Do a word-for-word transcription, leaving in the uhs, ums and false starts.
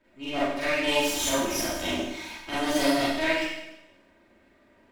You know, thirty days to show me something. I was a thirty